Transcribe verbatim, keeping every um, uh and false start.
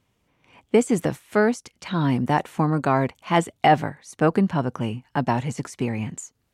This is the first time that former guard has ever spoken publicly about his experience.